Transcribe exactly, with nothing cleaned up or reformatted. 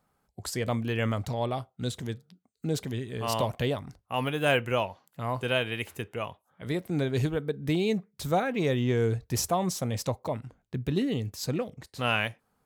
Och sedan blir det mentala. Nu ska vi, nu ska vi ja. starta igen. Ja, men det där är bra. Ja. Det där är riktigt bra. Jag vet inte, hur, det är, tyvärr är det ju distansen i Stockholm. Det blir inte så långt. Nej.